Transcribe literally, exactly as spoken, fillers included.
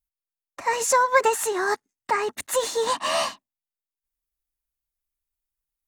大丈夫ですよ、大プチヒ。